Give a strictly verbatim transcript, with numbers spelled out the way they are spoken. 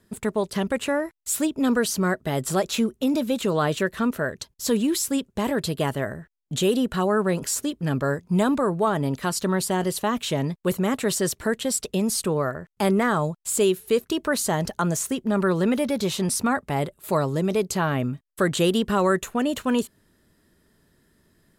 comfortable temperature? Sleep Number Smart Beds let you individualize your comfort so you sleep better together. J D Power ranks Sleep Number number one in customer satisfaction with mattresses purchased in-store. And now, save fifty percent on the Sleep Number Limited Edition Smart Bed for a limited time. For J D Power twenty twenty-three